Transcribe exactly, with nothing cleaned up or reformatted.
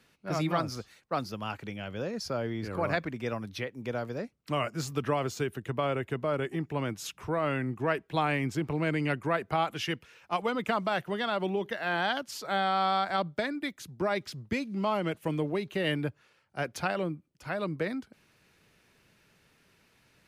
Because oh, he nice. runs runs the marketing over there, so he's yeah, quite right. happy to get on a jet and get over there. All right, this is the driver's seat for Kubota. Kubota implements Crone, Great Plains, implementing a great partnership. Uh, when we come back, we're going to have a look at uh, our Bendix Brakes big moment from the weekend at Tailem, Tailem Bend.